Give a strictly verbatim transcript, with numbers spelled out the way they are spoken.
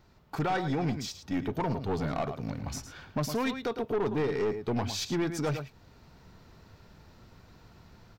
暗い夜道っていうところも当然あると思います。まあ、そういったところで、えーとまあ、識別が